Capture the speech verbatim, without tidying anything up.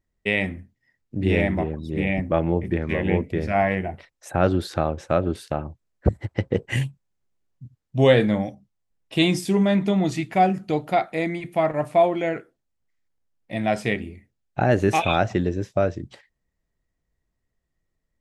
Bien, Bien, bien, bien, vamos bien. bien. Vamos bien, vamos Excelente, bien. esa era. Estaba asustado, estaba asustado. Bueno, ¿qué instrumento musical toca Amy Farrah Fowler en la serie? Ah, ese es A, fácil, ese es fácil.